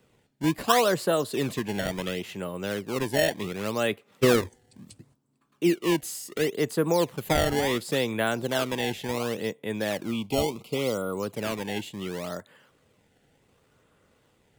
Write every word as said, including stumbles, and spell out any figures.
we call ourselves interdenominational, and they're like, what does that mean? And I'm like, it, it's it's a more profound way of saying non-denominational in, in that we don't care what denomination you are.